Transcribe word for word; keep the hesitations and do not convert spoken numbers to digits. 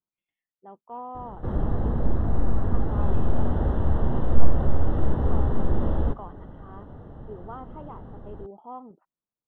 แล้วก็ก่อนนะคะหรือว่าถ้าอยากจะไปดูห้อง